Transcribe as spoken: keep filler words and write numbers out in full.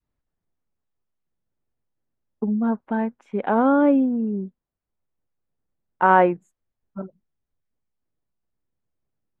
Um mapache. Ay, ay.